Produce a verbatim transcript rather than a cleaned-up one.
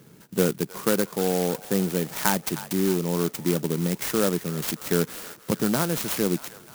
the, the critical things they've had to do in order to be able to make sure everything is secure, but they're not necessarily